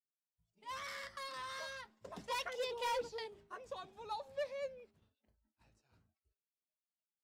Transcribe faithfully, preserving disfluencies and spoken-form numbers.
Ah! Weg hier, Kerlchen! Hans, wo laufen wir hin?